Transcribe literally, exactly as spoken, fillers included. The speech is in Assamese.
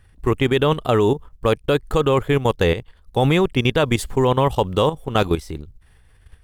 প্ৰতিবেদন আৰু প্ৰত্যক্ষদৰ্শীৰ মতে কমেও তিনিটা বিস্ফোৰণৰ শব্দ শুনা গৈছিল।